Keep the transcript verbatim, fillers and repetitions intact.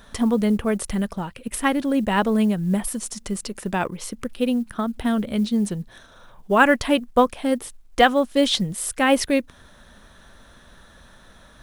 tumbled in towards ten o'clock, excitedly babbling a mess of statistics about reciprocating compound engines and watertight bulkheads, devilfish and skyscraper.